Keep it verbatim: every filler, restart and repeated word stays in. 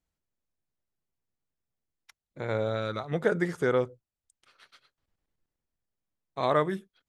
آه لا، ممكن اديك اختيارات. عربي